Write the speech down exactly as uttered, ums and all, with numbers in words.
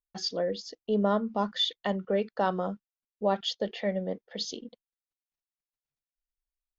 wrestlers Imam Baksh and Great Gama watched the tournament proceed.